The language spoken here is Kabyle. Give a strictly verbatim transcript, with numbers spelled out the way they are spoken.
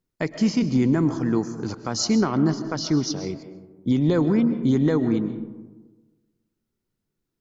Akka i t-id-yenna Mexluf d Qasi neɣ n At Qasi u Saɛid: Yella win, yella win.